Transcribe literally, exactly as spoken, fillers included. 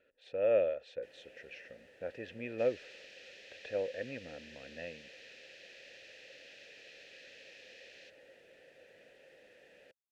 Sir, said Sir Tristram, that is me loath to tell any man my name.